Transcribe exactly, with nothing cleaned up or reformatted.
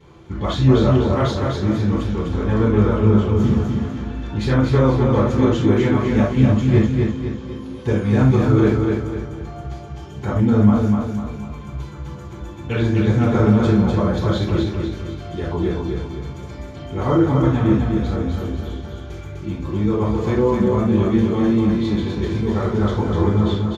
El pasillo de las borrascas se dice los extrañables de las ruedas lucidas, y se ha mezclado junto al frío siberiano y aquí nos pie, terminando febrero, camino de mar. Es decir, que es una tarde noche como para estarse aquí y a cubierto. La radio acompaña bien, ya sabéis, incluido bajo cero, nevando y lloviendo, hay sesenta y cinco carreteras con problemas.